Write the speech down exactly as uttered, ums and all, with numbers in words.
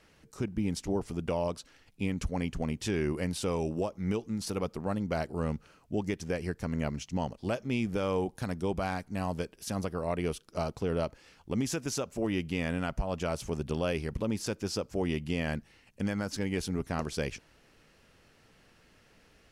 could be in store for the Dogs in twenty twenty-two. And so what Milton said about the running back room, we'll get to that here coming up in just a moment. Let me, though, kind of go back now that it sounds like our audio's uh, cleared up. Let me set this up for you again, and I apologize for the delay here, but let me set this up for you again, and then that's going to get us into a conversation.